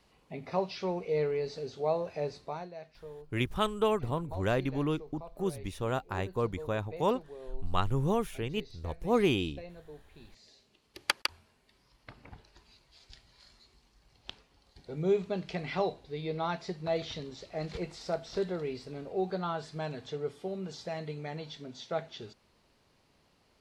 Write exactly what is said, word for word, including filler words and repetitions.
and cultural areas as well as bilateral ৰিফাণ্ডৰ ধন ঘূৰাই দিবলৈ উৎকোচ বিচৰা আয়কৰ বিষয়াসকল মানুহৰ শ্ৰেণীত নপৰেই। The movement can help the United Nations and its subsidiaries in an organized manner to reform the standing management structures.